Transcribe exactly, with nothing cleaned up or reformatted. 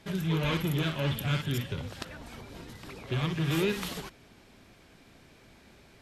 Sie heute hier aufs Herzlichste. Wir haben gesehen,